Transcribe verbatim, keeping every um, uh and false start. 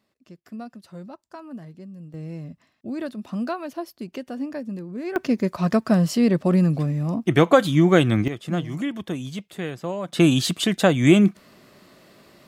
이렇게 그만큼 절박감은 알겠는데 오히려 좀 반감을 살 수도 있겠다 생각이 드는데 왜 이렇게 과격한 시위를 벌이는 거예요? 몇 가지 이유가 있는 게요. 지난 육 일부터 이집트에서 제이십칠 차 유엔